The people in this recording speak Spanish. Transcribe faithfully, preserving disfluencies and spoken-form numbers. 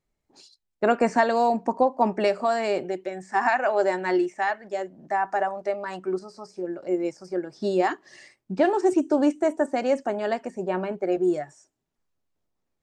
Creo que es algo un poco complejo de de pensar o de analizar, ya da para un tema incluso sociolo eh, de sociología. Yo no sé si tú viste esta serie española que se llama Entre vías.